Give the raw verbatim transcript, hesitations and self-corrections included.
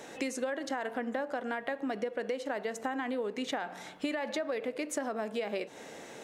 छत्तीसगड, झारखंड, कर्नाटक, मध्य प्रदेश, राजस्थान आणि ओडिशा ही राज्य बैठकीत सहभागी आहेत.